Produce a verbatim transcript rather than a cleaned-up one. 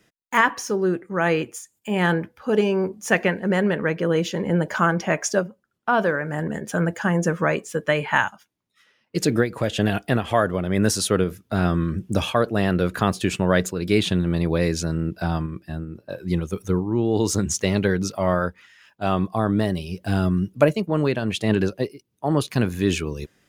absolute rights and putting Second Amendment regulation in the context of other amendments and the kinds of rights that they have? It's a great question and a hard one. I mean, this is sort of um, the heartland of constitutional rights litigation in many ways, and um, and uh, you know the, the rules and standards are um, are many. Um, but I think one way to understand it is uh, almost kind of visually.